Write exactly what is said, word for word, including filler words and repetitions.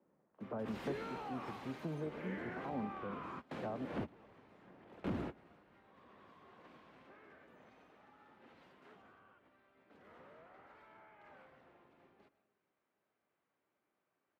Die beiden festgespielten Küchenhilfen im Frauenfeld gaben